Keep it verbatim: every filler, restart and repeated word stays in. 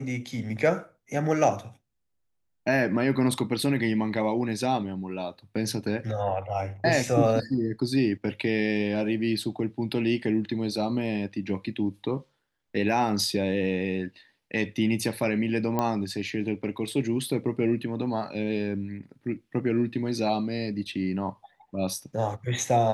di chimica e ha mollato. Eh, ma io conosco persone che gli mancava un esame e ha mollato, pensa te. No, dai, Eh sì, sì, questo sì, è così, perché arrivi su quel punto lì che l'ultimo esame ti giochi tutto e l'ansia e, e ti inizi a fare mille domande se hai scelto il percorso giusto e proprio all'ultimo doma- ehm, pr- proprio all'ultimo esame dici no, basta. no, questa